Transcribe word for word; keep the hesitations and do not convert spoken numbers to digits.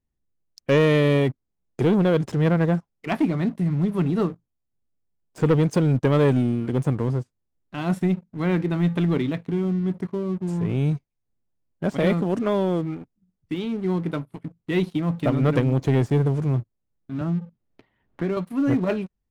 Eh, creo que una vez lo terminaron acá. Gráficamente es muy bonito. Solo pienso en el tema del Guns N' Roses. Ah, sí. Bueno, aquí también está el Gorillaz, creo, en este juego. Como... Sí. No sé, bueno, es que Burno... Sí, digo que tampoco... Ya dijimos que... No, no tengo mucho que decir de Burno. No. Pero puta, igual...